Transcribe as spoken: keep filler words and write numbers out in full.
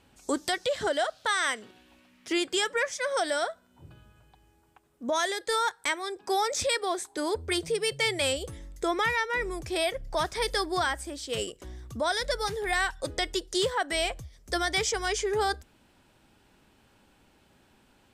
उत्तरटी hello पान। तृतीय प्रश्न हलो বলো তো এমন কোন সে বস্তু পৃথিবীতে নেই তোমার আমার মুখের কথাই তবু আছে সেই। বলো তো বন্ধুরা উত্তরটি কি হবে? তোমাদের সময় শুরু হচ্ছে।